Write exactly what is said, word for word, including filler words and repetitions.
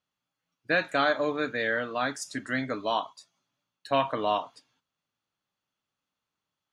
That guy over there likes to drink a lot, talk a lot.